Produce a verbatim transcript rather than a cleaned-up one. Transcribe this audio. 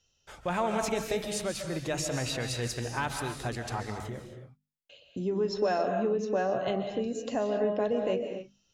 Well, Helen, once again, thank you so much for being a guest on my show today. It's been an absolute pleasure talking with you. You as well. You as well. And please tell everybody they